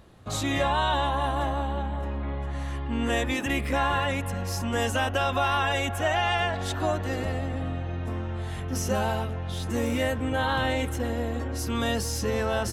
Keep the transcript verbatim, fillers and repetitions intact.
Не відрікайтесь, не задавайте шкоди, завжди єднайтесь, ми сила.